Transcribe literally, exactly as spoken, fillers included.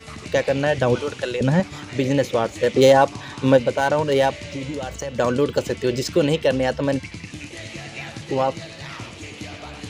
क्या करना है, डाउनलोड कर लेना है बिजनेस व्हाट्सएप। ये आप मैं बता रहा हूँ, ये आप सीधी व्हाट्सएप डाउनलोड कर सकते हो। जिसको नहीं करने आता, मैंने वो आप